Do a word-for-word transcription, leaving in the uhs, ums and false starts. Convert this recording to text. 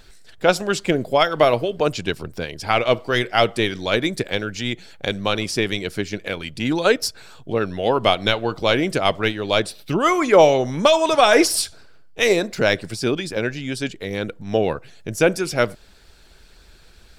Customers can inquire about a whole bunch of different things. How to upgrade outdated lighting to energy and money-saving efficient L E D lights. Learn more about network lighting to operate your lights through your mobile device. And track your facility's energy usage and more. Incentives have